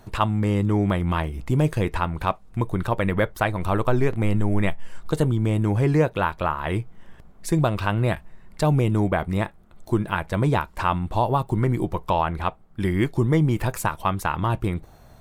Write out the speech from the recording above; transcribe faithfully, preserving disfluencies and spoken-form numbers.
ทำเมนูใหม่ๆที่ไม่เคยทำครับเมื่อคุณเข้าไปในเว็บไซต์ของเขาแล้วก็เลือกเมนูเนี่ยก็จะมีเมนูให้เลือกหลากหลายซึ่งบางครั้งเนี่ยเจ้าเมนูแบบนี้คุณอาจจะไม่อยากทำเพราะว่าคุณไม่มีอุปกรณ์ครับหรือคุณไม่มีทักษะความสามารถเพียง